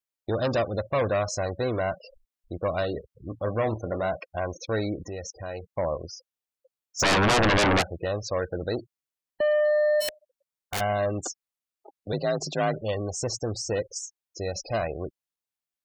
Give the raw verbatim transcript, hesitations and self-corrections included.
you'll end up with a folder saying V Mac, you've got a, a ROM for the Mac, and three D S K files. So we're now going to run the Mac again, sorry for the beep. And we're going to drag in the System six D S K.